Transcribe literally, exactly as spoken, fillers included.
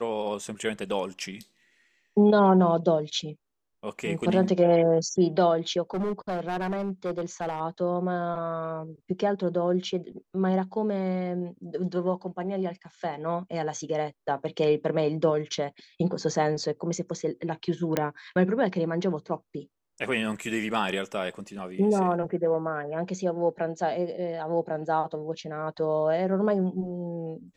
o semplicemente dolci? No, no, dolci. È Ok, importante quindi che sì, dolci o comunque raramente del salato, ma più che altro dolci, ma era come dovevo accompagnarli al caffè, no? E alla sigaretta, perché per me il dolce in questo senso è come se fosse la chiusura, ma il problema è che ne mangiavo troppi. e quindi non chiudevi mai in realtà e continuavi, sì. No, non chiudevo mai, anche se avevo pranza- eh, eh, avevo pranzato, avevo cenato, ero ormai un-